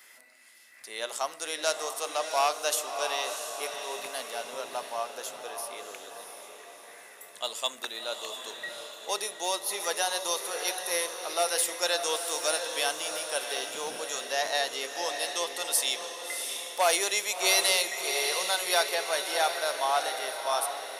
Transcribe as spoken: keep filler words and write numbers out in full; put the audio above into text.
ते अल्हम्दुलिल्लाह दोस्तों अल्लाह पाक दा शुक्र है एक दो दिन जानवर अल्लाह पाक दा शुक्र है सेल हो जाते हैं अल्हम्दुलिल्लाह दोस्तों। ओदी बहुत सी वजह ने दोस्तों, एक तो अल्लाह का शुक्र है दोस्तों गलत बयानी नहीं करते, जो कुछ होता है जे वो होंगे दोस्तों नसीब। भाई होरी भी गए ने कि उन्होंने भी आख्या भाई जी अपना माल है जे पास